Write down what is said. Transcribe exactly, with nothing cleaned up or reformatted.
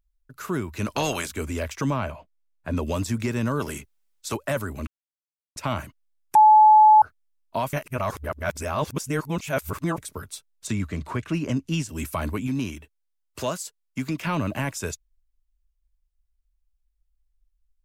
Your crew can always go the extra mile, and the ones who get in early so everyone time. Off at experts, so you can quickly and easily find what you need. Plus, you can count on access